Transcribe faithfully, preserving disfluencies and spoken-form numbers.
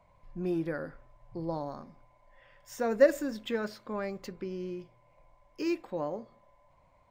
meter long. So this is just going to be equal